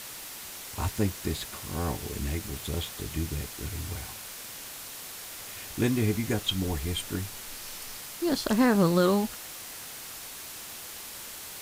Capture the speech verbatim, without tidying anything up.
I think this Carl enables us to do that really well. Linda, have you got some more history? Yes, I have a little.